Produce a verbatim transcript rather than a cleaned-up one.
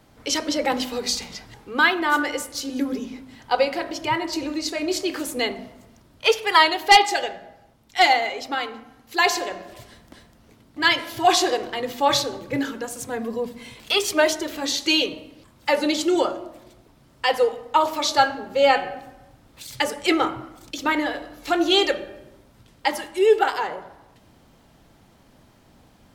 Ich habe mich ja gar nicht vorgestellt. Mein Name ist Chiludi, aber ihr könnt mich gerne Chiludi Schweinischnikus nennen. Ich bin eine Fälscherin. Äh, ich meine, Fleischerin. Nein, Forscherin, eine Forscherin, genau, das ist mein Beruf. Ich möchte verstehen, also nicht nur, also auch verstanden werden. Also immer, ich meine von jedem, also überall.